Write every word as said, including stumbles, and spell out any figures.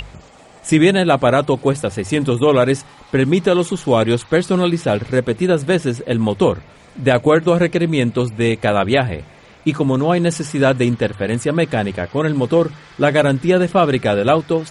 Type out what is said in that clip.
Si bien el aparato cuesta seiscientos dólares, permite a los usuarios personalizar repetidas veces el motor, de acuerdo a requerimientos de cada viaje. Y como no hay necesidad de interferencia mecánica con el motor, la garantía de fábrica del auto